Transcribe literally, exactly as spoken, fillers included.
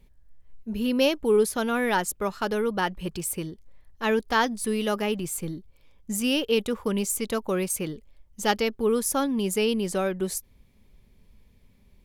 ভীমে পুৰোচনৰ ৰাজপ্ৰসাদৰো বাট ভেটিছিল আৰু তাত জুই লগাই দিছিল, যিয়ে এইটো সুনিশ্চিত কৰিছিল যাতে পুৰোচন নিজেই নিজৰ দুষ্ট